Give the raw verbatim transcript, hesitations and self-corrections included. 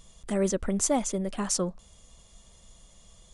There is a princess in the castle.